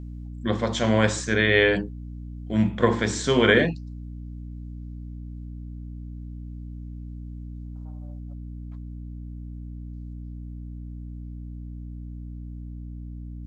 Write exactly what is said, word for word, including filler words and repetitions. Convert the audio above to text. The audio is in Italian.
Lo facciamo essere un professore?